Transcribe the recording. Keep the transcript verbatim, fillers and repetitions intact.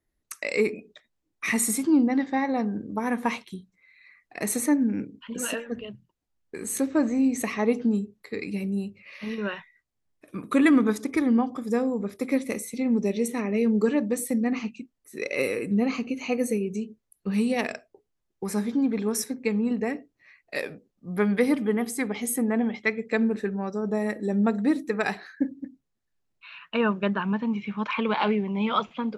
إيه، حسستني ان انا فعلا بعرف احكي اساسا. حلوة قوي الصفة بجد. الصفة دي سحرتني ك- يعني ايوه. كل ما بفتكر الموقف ده وبفتكر تأثير المدرسة عليا، مجرد بس ان انا حكيت آه، ان انا حكيت حاجة زي دي وهي وصفتني بالوصف الجميل ده، آه، بنبهر بنفسي وبحس ان انا محتاجة اكمل في الموضوع ده لما كبرت بقى. ايوه بجد، عامة دي صفات حلوة قوي، وان هي اصلا